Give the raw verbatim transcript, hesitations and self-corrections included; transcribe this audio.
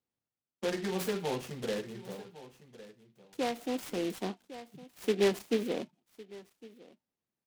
Espero que você volte em breve, então. Que assim seja. Se Deus quiser. Se Deus quiser.